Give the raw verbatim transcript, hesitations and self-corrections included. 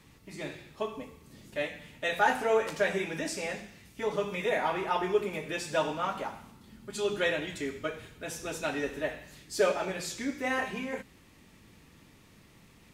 He's going to hook me. Okay? And if I throw it and try to hit him with this hand, he'll hook me there. I'll be, I'll be looking at this double knockout, which will look great on YouTube, but let's, let's not do that today. So I'm going to scoop that here.